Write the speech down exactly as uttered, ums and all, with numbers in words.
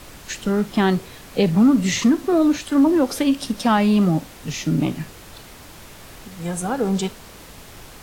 oluştururken e, bunu düşünüp mü oluşturmalı yoksa ilk hikayeyi mi düşünmeli? Yazar önce